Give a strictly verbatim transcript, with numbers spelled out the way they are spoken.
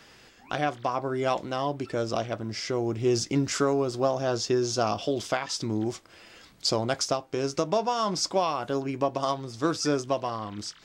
I have Bobbery out now because I haven't showed his intro as well as his uh, hold fast move. So next up is the Bob-omb Squad. It'll be Bob-ombs versus Bob-ombs.